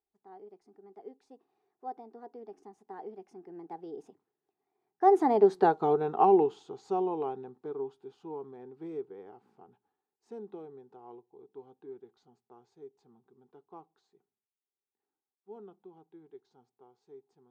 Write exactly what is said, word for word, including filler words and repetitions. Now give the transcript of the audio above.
tuhatyhdeksänsataayhdeksänkymmentäyksi vuoteen tuhatyhdeksänsataayhdeksänkymmentäviisi. Kansanedustajakauden alussa Salolainen perusti Suomeen W W F:n. Sen toiminta alkoi tuhatyhdeksänsataaseitsemänkymmentäkaksi. Vuonna tuhatyhdeksänsataaseitsemänkymmentäkaksi